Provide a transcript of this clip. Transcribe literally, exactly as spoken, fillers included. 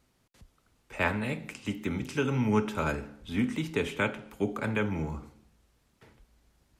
Perneck liegt im mittleren Murtal südlich der Stadt Bruck an der Mur.